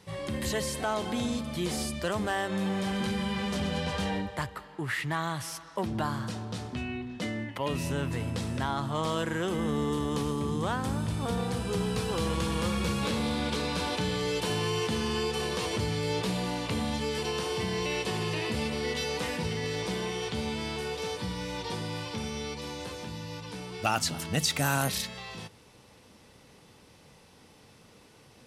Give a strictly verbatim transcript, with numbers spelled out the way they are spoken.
přestal býti stromem, tak už nás oba pozvi nahoru. Václav Neckář